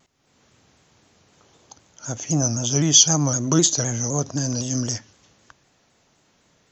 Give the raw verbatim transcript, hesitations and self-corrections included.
афина назови самое быстрое животное на земле